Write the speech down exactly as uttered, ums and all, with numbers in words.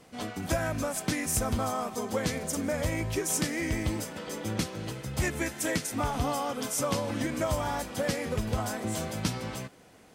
There must be some other way to make you see. If it takes my heart and soul, you know I'd pay the price.